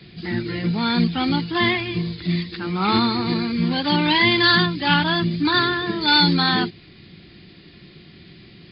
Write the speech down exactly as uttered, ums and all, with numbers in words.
Everyone from a place, come on with the rain, I've got a smile on my face.